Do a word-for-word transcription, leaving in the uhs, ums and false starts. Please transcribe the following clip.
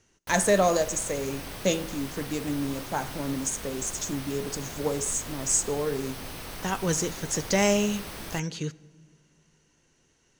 I said all that to say thank you for giving me a platform and a space to be able to voice my story. That was it for today. Thank you